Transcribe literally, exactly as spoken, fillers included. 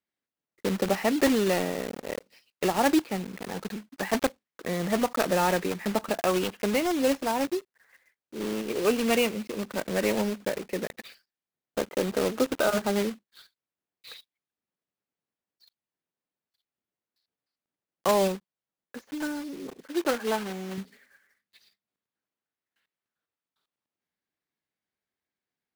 كنت باحب ال العربي كان كان أنا كنت باحب آآ باحب أقرأ بالعربي، باحب أقرأ أوي، فكان دايمًا مدرس العربي ي يقول لي: "مريم أنتِ قومي اقرأي، مريم قومي اقرأي." كده يعني. فكنت باتبسط أوي بالحاجة دي. آه، بس ما ما كنتش باروح لها يعني.